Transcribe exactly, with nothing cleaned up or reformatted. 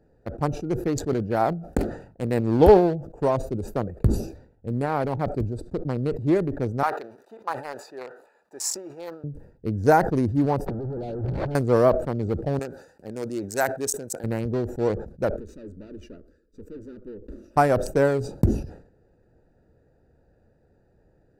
A punch to the face with a jab, and then low cross to the stomach. And now I don't have to just put my mitt here, because now I can keep my hands here to see him exactly. He wants to visualize his hands are up from his opponent. I know the exact distance and angle for that precise body shot. So for example, high upstairs.